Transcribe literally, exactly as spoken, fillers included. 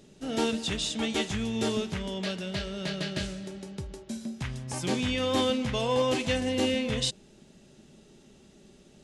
چشمه جود آمدم سویان بارگه